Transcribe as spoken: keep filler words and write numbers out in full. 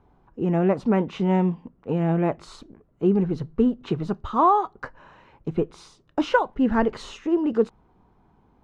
You know, let's mention them. You know, let's, even if it's a beach, if it's a park, if it's a shop you've had extremely good